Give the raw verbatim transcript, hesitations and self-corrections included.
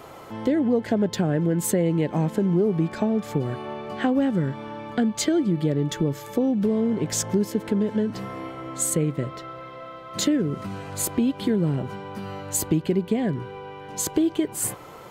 There will come a time when saying it often will be called for. However, until you get into a full-blown exclusive commitment, save it. Two, speak your love. Speak it again. Speak it